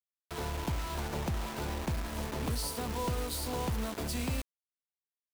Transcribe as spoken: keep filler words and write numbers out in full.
Мы с тобою словно птицы.